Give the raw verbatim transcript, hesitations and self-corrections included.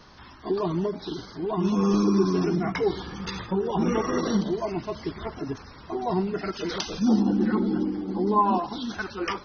اللهم ابصر، اللهم ابصر المعقول، اللهم ابصر، اللهم فكك عقده، اللهم احرق العقد، اللهم احرق العقد،